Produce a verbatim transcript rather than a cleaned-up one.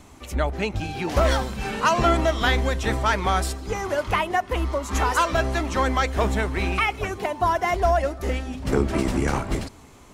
No, Pinky, you will. I'll learn the language if I must. You will gain the people's trust. I'll let them join my coterie. And you can buy their loyalty. He'll be the architect.